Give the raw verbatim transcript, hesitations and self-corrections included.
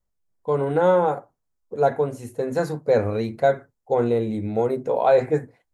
con una, la consistencia súper rica con el limón y todo. Ay, es que